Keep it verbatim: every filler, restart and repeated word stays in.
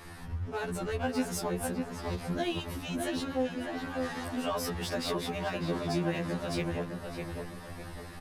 Bardzo, najbardziej ze słońcem. No i widzę, że dużo osób już tak się uśmiecha i pogodziwe, jak to ciepło.